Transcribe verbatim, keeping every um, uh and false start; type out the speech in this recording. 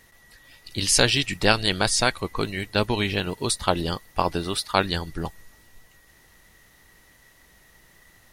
Il s'agit du dernier massacre connu d'aborigènes australiens par des Australiens blancs.